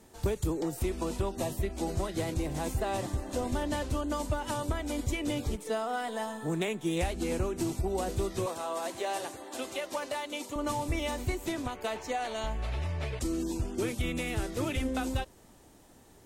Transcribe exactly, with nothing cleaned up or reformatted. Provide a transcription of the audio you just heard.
Kwetu usipotoka siku moja ni hasara. Ndo maana tunomba amani nchini kitawala. Unaingiaje road huku watoto hawajala? Tukiekwa ndani tunaumia sisi makachala. Wengine adhuri mpaka